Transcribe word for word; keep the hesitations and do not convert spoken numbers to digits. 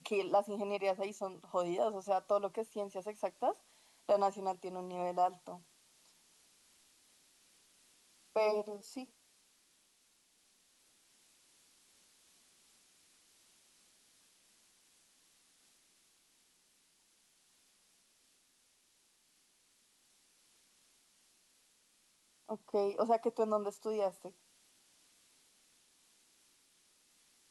que las ingenierías ahí son jodidas, o sea, todo lo que es ciencias exactas, la nacional tiene un nivel alto. Pero sí, ok, o sea que tú en dónde estudiaste.